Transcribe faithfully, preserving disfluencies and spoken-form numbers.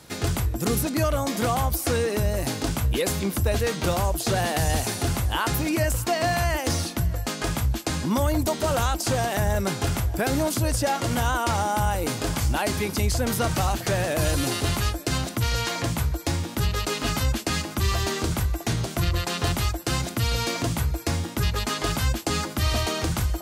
Drudzy biorą dropsy, jest im wtedy dobrze, a ty jesteś moim dopalaczem, pełnią życia naj, najpiękniejszym zapachem.